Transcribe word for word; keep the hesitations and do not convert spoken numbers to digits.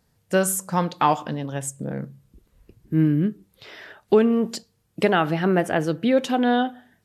Das kommt auch in den Restmüll. Mhm. Und genau, wir haben jetzt also Biotonne,